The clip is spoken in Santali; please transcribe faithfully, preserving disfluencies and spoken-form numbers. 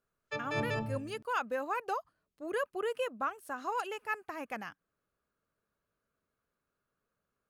ᱟᱢᱨᱮᱱ ᱠᱟᱹᱢᱤᱭᱟᱹ ᱠᱚᱣᱟᱜ ᱵᱮᱣᱦᱟᱨ ᱫᱚ ᱯᱩᱨᱟᱹ ᱯᱩᱨᱤ ᱜᱮ ᱵᱟᱝ ᱥᱟᱦᱟᱣᱚᱜ ᱞᱮᱠᱟᱱ ᱛᱟᱦᱮᱸ ᱠᱟᱱᱟ ᱾